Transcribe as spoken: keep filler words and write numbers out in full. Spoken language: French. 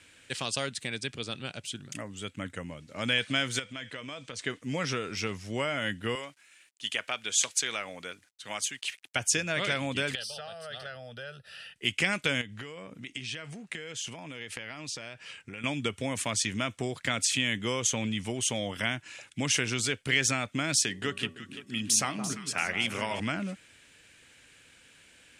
défenseur du Canadien présentement, absolument. Ah, vous êtes mal commode. Honnêtement, vous êtes mal commode parce que moi, je, je vois un gars qui est capable de sortir la rondelle. Tu comprends-tu? Qui patine avec ouais, la rondelle, qui bon sort patineur. avec la rondelle. Et quand un gars... Et j'avoue que souvent, on a référence à le nombre de points offensivement pour quantifier un gars, son niveau, son rang. Moi, je fais juste dire, présentement, c'est le gars qui... Il me semble, ça arrive rarement, là.